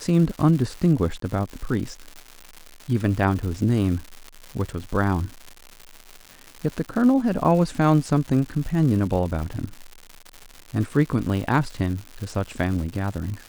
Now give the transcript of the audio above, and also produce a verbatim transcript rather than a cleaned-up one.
seemed undistinguished about the priest, even down to his name, which was Brown. Yet the colonel had always found something companionable about him, and frequently asked him to such family gatherings.